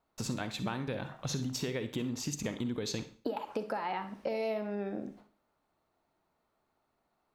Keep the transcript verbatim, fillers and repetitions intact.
så sådan et arrangement der, og så lige tjekker igen en sidste gang, inden du går i seng? Ja, det gør jeg. Øhm,